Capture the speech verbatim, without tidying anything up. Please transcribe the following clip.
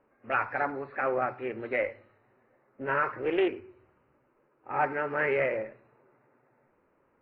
बड़ा क्रम उसका हुआ कि मुझे नाक मिली और न मैं ये